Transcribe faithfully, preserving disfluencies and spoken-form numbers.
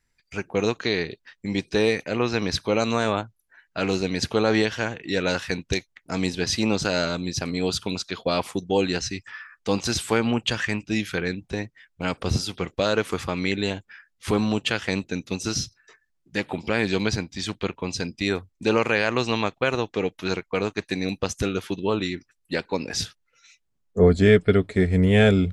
Recuerdo que invité a los de mi escuela nueva, a los de mi escuela vieja y a la gente, a mis vecinos, a mis amigos con los que jugaba fútbol y así. Entonces fue mucha gente diferente, me la pasé súper padre, fue familia, fue mucha gente. Entonces, de cumpleaños yo me sentí súper consentido. De los regalos no me acuerdo, pero pues recuerdo que tenía un pastel de fútbol y ya con eso. Oye, pero qué genial.